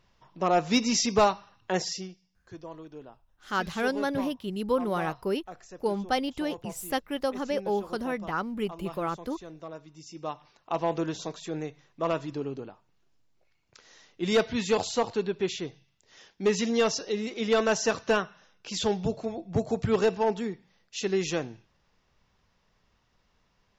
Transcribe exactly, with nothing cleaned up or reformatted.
dans la vie d'ici-bas ainsi que dans l'au-delà. সাধাৰণ মানুহে কিনিব নোৱাৰাকৈ কোম্পানীটোৱে ইচ্ছাকৃতভাৱে ঔষধৰ দাম বৃদ্ধি কৰাটো avant de le sanctionner dans la vie de l'au-delà. Il y a plusieurs sortes de péchés, mais il y, a, il y en a certains qui sont beaucoup, beaucoup plus répandus chez les jeunes.